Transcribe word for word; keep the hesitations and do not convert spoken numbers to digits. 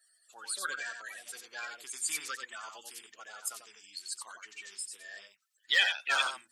for sort of apprehensive about it, because it seems like a novelty to put out something that uses cartridges today. Yeah, yeah. Um,